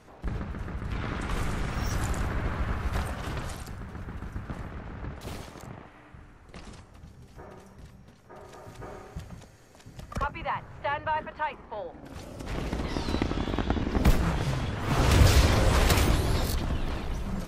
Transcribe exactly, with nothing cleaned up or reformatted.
Copy that. Stand by for Titanfall.